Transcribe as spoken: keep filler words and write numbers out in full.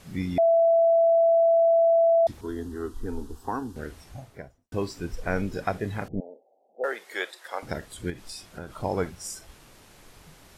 the and European Legal Farm Rights podcast hosted, and I've been having very good contacts with uh, colleagues